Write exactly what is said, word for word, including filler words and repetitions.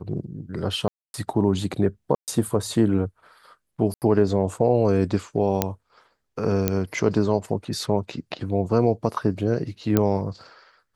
La charge psychologique n'est pas si facile pour, pour les enfants et des fois, euh, tu as des enfants qui sont, qui, qui vont vraiment pas très bien et qui ont